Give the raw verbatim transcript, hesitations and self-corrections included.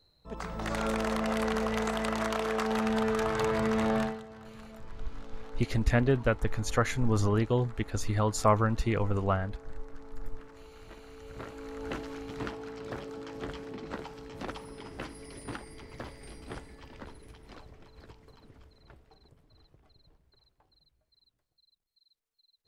He contended that the construction was illegal because he held sovereignty over the land.